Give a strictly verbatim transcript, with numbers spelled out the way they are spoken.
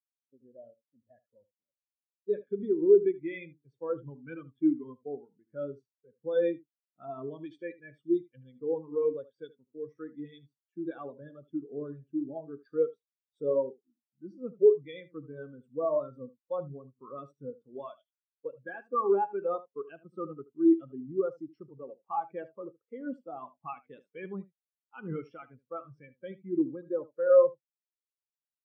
figure it out in Pac twelve play. Yeah, it could be a really big game as far as momentum, too, going forward, because they play uh, Long Beach State next week and then go on the road, like I said, for four straight games, two to Alabama, two to Oregon, two longer trips. So this is an important game for them as well as a fun one for us to, to watch. But that's going to wrap it up for episode number three of the U S C Triple Double podcast for the Peristyle Podcast family. I'm your host, Shotgun Sproutlin, saying thank you to Wendell Farrow.